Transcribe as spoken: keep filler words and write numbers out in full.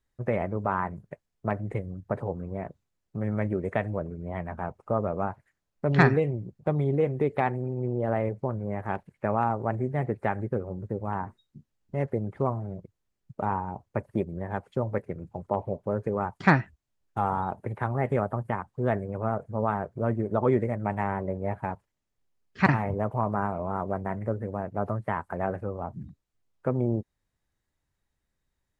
ตั้งแต่อนุบาลมาจนถึงประถมอย่างเงี้ยมันมันอยู่ด้วยกันหมดอย่างเงี้ยนะครับก็แบบว่าก็มีเล่นค่ะก็มีเล่นด้วยกันมีอะไรพวกนี้ครับแต่ว่าวันที่น่าจดจำที่สุดผมรู้สึกว่าเนี่ยเป็นช่วงอ่าประถมนะครับช่วงประถมของป .หก ก็รู้สึกว่าค่ะอ่าเป็นครั้งแรกที่เราต้องจากเพื่อนอย่างเงี้ยเพราะเพราะว่าเราอยู่เราก็อยู่ด้วยกันมานานอะไรเงี้ยครับ ใช่ค่ะแล้วพอมาแบบว่าวันนั้นก็รู้สึกว่าเราต้องจากกันแล้วแล้วคือแบบก็มี